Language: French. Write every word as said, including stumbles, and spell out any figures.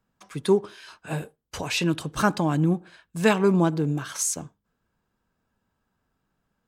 plutôt, euh, pour chez notre printemps à nous, vers le mois de mars.